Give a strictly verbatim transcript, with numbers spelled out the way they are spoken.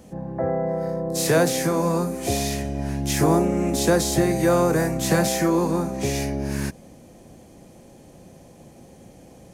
چشوش چون چش یارن چشوش